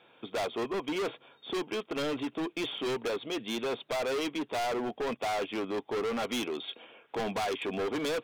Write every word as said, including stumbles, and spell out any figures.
das rodovias sobre o trânsito e sobre as medidas para evitar o contágio do coronavírus. Com baixo movimento,